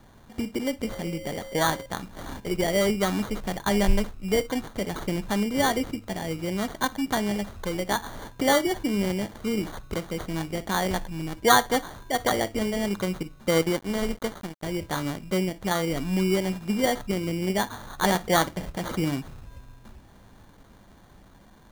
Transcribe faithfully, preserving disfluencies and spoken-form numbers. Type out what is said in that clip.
Salita la cuarta. El día de hoy vamos a estar hablando de constelaciones familiares y para ello nos acompaña la psicóloga Claudia Jiménez Ruiz, profesional de acá de la Comuna cuatro, y acá la atiende en el consultorio médico Santa Vietama. Doña Claudia, muy buenos días, bienvenida a la cuarta estación.